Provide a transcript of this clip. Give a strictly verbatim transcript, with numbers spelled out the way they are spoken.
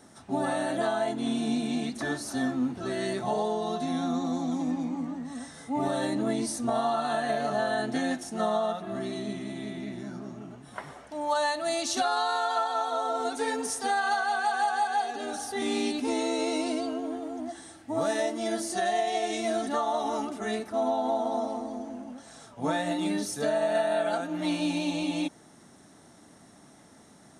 When I need to simply hold you, when we smile and it's not real, when we shout instead of speaking, when you say you don't recall, when you stare at me.